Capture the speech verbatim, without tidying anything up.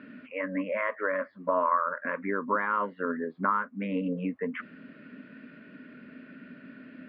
in the address bar of your browser does not mean you can